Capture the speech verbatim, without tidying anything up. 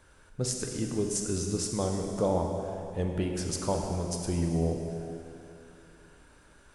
Mister Edwards is this moment gone, and begs his compliments to you all.